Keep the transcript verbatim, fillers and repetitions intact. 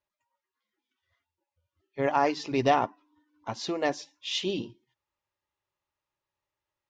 Her eyes lit up as soon as she